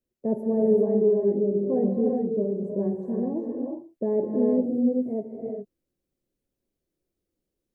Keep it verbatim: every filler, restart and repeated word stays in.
That's why we want to encourage you to join the Slack channel. But if, if